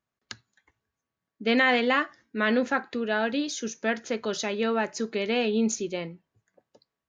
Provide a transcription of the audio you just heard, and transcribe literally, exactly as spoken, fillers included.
Dena dela, manufaktura hori suspertzeko saio batzuk ere egin ziren.